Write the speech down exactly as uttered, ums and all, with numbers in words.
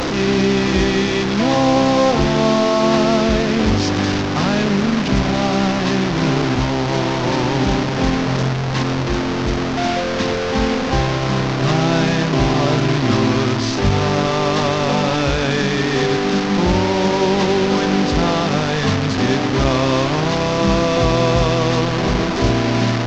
In your eyes I will drive alone. I'm on your side. Oh, when times get rough.